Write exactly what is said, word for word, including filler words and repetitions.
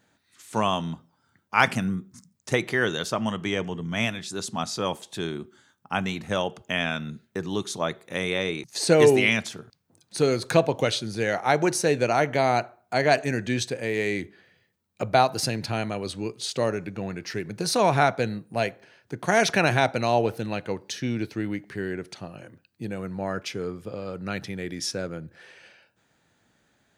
from I can take care of this. I'm going to be able to manage this myself to I need help, and it looks like A A so, is the answer. So there's a couple questions there. I would say that I got I got introduced to A A about the same time I was started to go into treatment. This all happened like the crash kind of happened all within like a two to three week period of time. You know, in March of uh, nineteen eighty-seven.